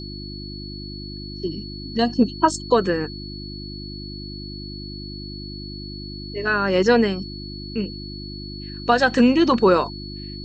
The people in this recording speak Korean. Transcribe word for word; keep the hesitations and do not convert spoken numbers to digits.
그치. 내가 김치 샀었거든. 내가 예전에, 응, 맞아, 등대도 보여.